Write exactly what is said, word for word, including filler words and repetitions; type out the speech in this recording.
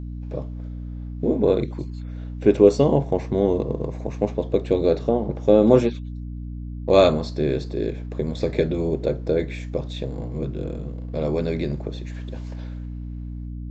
Pas. Ouais, bah écoute, fais-toi ça, hein, franchement, euh, franchement, je pense pas que tu regretteras, hein. Après, moi j'ai. Ouais, moi c'était, c'était, j'ai pris mon sac à dos, tac tac, je suis parti en mode euh, à la one again, quoi, si je puis dire.